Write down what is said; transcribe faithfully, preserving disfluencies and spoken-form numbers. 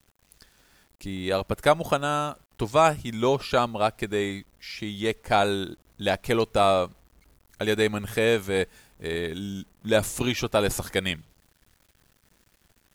כי הרפתקה מוכנה טובה היא לא שם רק כדי שיהיה קל להקל אותה על ידי מנחה ולהפריש אותה לשחקנים.